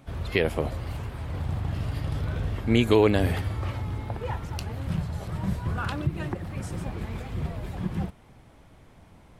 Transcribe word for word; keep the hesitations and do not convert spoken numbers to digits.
It's beautiful. Me go now.